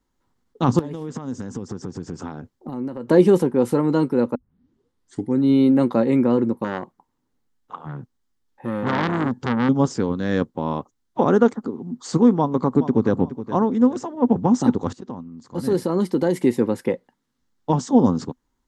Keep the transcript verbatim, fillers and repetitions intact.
あ、そう、井上さんですね。そうそうそうそうそうそう、はい。あ、なんか代表作がスラムダンクだから、そこになんか縁があるのか。はい。へあるとえ。思いますよね、やっぱ。あれだけ、すごい漫画描くってことは、やっぱ、あの、井上さんもやっぱバスケあ、とかしてたんですかね。あそうです。あの人大好きですよ、バスケ。あ、そうなんですか。